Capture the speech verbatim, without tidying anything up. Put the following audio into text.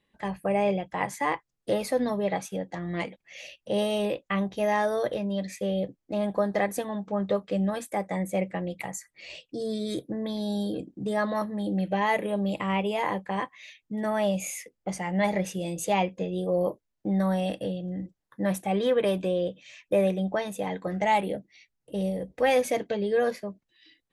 afuera de la casa, eso no hubiera sido tan malo. Eh, han quedado en irse, en encontrarse en un punto que no está tan cerca a mi casa. Y mi, digamos, mi, mi barrio, mi área acá no es, o sea, no es residencial, te digo, no es, em, no está libre de, de delincuencia, al contrario, eh, puede ser peligroso.